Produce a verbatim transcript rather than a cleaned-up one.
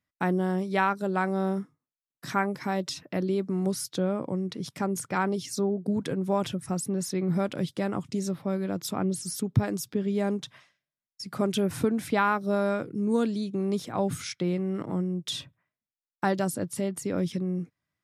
eine jahrelange Krankheit erleben musste und ich kann es gar nicht so gut in Worte fassen. Deswegen hört euch gern auch diese Folge dazu an. Es ist super inspirierend. Sie konnte fünf Jahre nur liegen, nicht aufstehen und all das erzählt sie euch in